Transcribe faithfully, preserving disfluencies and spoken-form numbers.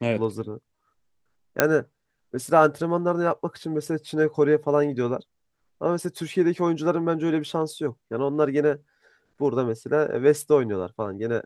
Evet. Closer'ı. Yani mesela antrenmanlarını yapmak için mesela Çin'e, Kore'ye falan gidiyorlar. Ama mesela Türkiye'deki oyuncuların bence öyle bir şansı yok. Yani onlar gene burada mesela e, West'te oynuyorlar falan. Gene